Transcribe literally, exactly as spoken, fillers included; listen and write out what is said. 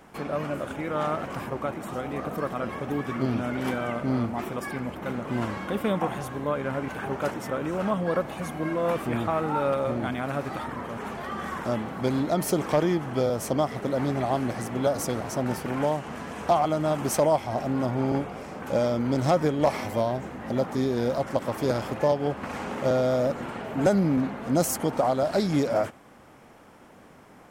في الآونة الأخيرة التحركات الإسرائيلية كثرت على الحدود اللبنانية مم. مع فلسطين المحتلة. مم. كيف ينظر حزب الله إلى هذه التحركات الإسرائيلية وما هو رد حزب الله في مم. حال مم. يعني على هذه التحركات؟ بالأمس القريب سماحة الأمين العام لحزب الله السيد حسن نصر الله أعلن بصراحة أنه من هذه اللحظة التي أطلق فيها خطابه لن نسكت على أي